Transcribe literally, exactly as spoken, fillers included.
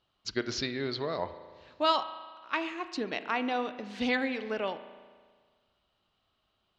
It's good to see you as well. Well, I have to admit, I know very little